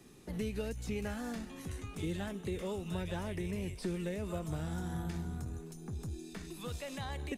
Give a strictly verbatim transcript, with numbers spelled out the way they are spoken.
దిగొచ్చినా ఇలాంటి ఓ మగాడిని చూలేవమ్మా ఒకనాటి